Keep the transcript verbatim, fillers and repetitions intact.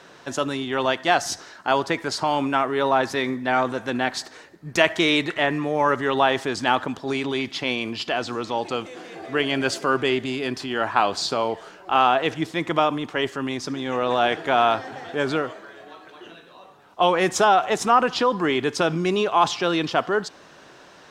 And suddenly you're like, yes, I will take this home, not realizing now that the next decade and more of your life is now completely changed as a result of bringing this fur baby into your house. So uh, if you think about me, pray for me. Some of you are like, uh, is there... oh, it's, uh, it's not a chill breed. It's a mini Australian Shepherd.